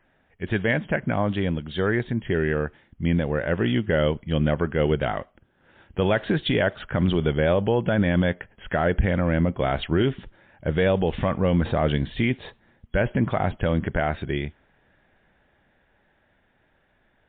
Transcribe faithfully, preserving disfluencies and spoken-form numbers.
Its advanced technology and luxurious interior mean that wherever you go, you'll never go without. The Lexus G X comes with available dynamic sky panorama glass roof, available front row massaging seats, best-in-class towing capacity,